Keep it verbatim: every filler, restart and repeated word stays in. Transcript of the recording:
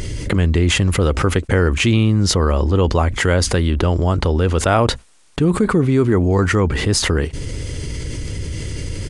recommendation for the perfect pair of jeans or a little black dress that you don't want to live without, do a quick review of your wardrobe history.